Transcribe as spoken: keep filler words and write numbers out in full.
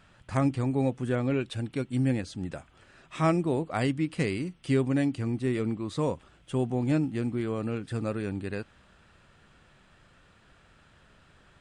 당 경공업부장을 전격 임명했습니다. 한국 아이비케이 기업은행 경제연구소 조봉현 연구위원을 전화로 연결해